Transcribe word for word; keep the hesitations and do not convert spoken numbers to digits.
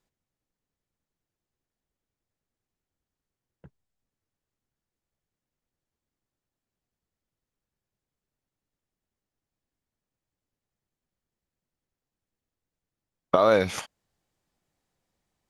Bah ouais,